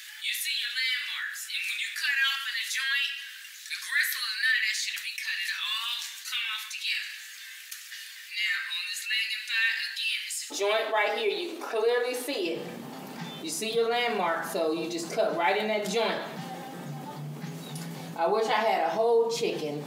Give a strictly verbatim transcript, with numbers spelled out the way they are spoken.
You see your landmarks, and when you cut off in a joint, the gristle and none of that should be cut. It'll all come off together. Now, on this leg and thigh, again, it's a joint right here. You clearly see it. You see your landmark, so you just cut right in that joint. I wish I had a whole chicken.